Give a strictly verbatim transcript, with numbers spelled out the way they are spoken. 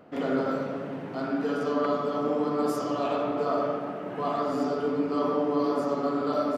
أنجز وعده ونصر عبده وعز جنده وهزم